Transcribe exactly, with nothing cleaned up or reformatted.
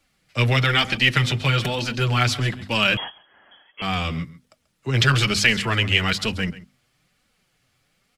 of whether or not the defense will play as well as it did last week, but um, in terms of the Saints running game, I still think